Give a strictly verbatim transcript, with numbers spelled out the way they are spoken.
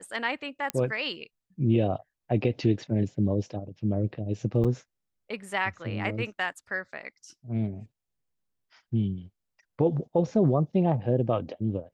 and I think that's But great. yeah, I get to experience the most out of America, I suppose. That's the Exactly. I think most. that's perfect. Mm. Hmm. But w- also one thing I heard about Denver